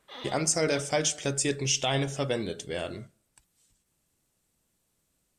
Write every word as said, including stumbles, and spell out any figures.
Die Anzahl der falsch platzierten Steine verwendet werden.